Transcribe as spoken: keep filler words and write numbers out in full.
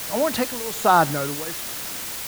I want to take a little side note away.